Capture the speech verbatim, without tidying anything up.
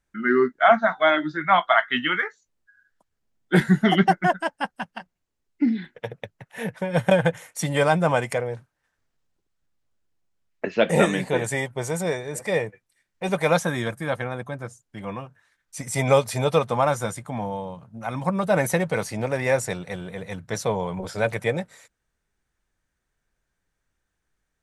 Le digo, ¿vas a jugar? Me dice, no, ¿para que llores? Sin Yolanda, Mari Carmen. Híjole, Exactamente. sí, pues ese, es que es lo que lo hace divertido a final de cuentas, digo, ¿no? Si, si no, si no te lo tomaras así como, a lo mejor no tan en serio, pero si no le dieras el, el, el- el peso emocional que tiene,